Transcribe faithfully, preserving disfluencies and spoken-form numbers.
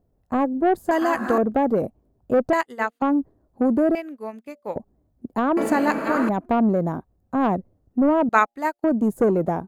ᱟᱠᱵᱚᱨ ᱥᱟᱞᱟᱜ ᱫᱚᱨᱵᱟᱨ ᱨᱮ ᱮᱴᱟᱜ ᱞᱟᱯᱷᱟᱝ ᱦᱩᱫᱟᱹ ᱨᱮᱱ ᱜᱚᱢᱠᱮ ᱠᱚ ᱟᱢ ᱥᱟᱞᱟᱜ ᱠᱚ ᱧᱟᱯᱟᱢ ᱞᱮᱱᱟ ᱟᱨ ᱱᱚᱣᱟ ᱵᱟᱯᱞᱟ ᱠᱚ ᱫᱤᱥᱟᱹ ᱞᱮᱫᱟ ᱾